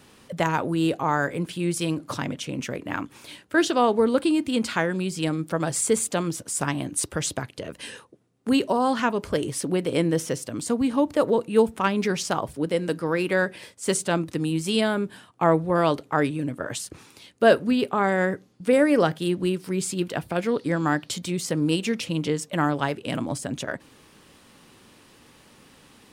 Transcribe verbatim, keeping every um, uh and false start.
that we are infusing climate change right now. First of all, we're looking at the entire museum from a systems science perspective. We all have a place within the system. So we hope that we'll, you'll find yourself within the greater system, the museum, our world, our universe. But we are very lucky we've received a federal earmark to do some major changes in our live animal center.